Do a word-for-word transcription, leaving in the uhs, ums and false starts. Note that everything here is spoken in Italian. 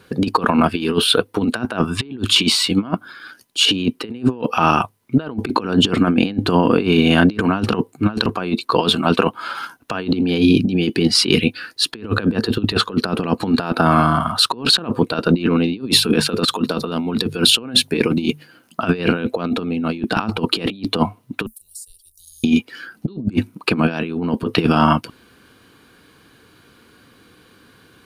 di coronavirus, puntata velocissima. Ci tenevo a dare un piccolo aggiornamento e a dire un altro, un altro paio di cose, un altro paio di miei, di miei pensieri. Spero che abbiate tutti ascoltato la puntata scorsa, la puntata di lunedì. Ho visto che è stata ascoltata da molte persone, spero di aver quantomeno aiutato, chiarito tutta una serie di dubbi che magari uno poteva